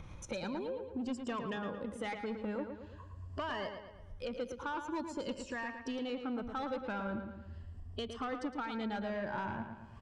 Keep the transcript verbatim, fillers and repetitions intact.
family. We just don't know exactly who. But if it's possible to extract D N A from the pelvic bone, it's hard to find another uh,